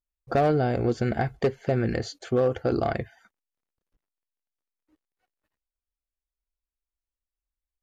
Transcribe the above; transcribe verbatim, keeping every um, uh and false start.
Carlyle was an active feminist throughout her life.